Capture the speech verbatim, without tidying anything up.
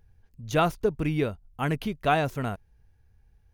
जास्त प्रिय आणखी काय असणार?